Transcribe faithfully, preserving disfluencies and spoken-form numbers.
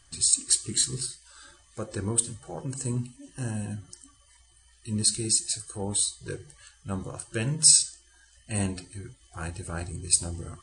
six pixels. But the most important thing uh, in this case is of course the number of bends, and by dividing this number